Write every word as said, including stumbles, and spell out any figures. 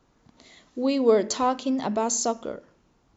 We were talking about soccer.